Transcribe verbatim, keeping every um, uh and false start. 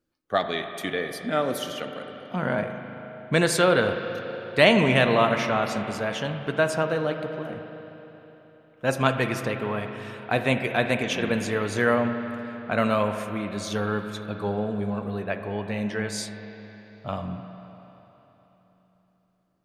Probably two days. No, let's just jump right in. All right. Minnesota. Dang, we had a lot of shots in possession, but that's how they like to play. That's my biggest takeaway. I think I think it should have been zero zero. I don't know if we deserved a goal. We weren't really that goal dangerous. Um,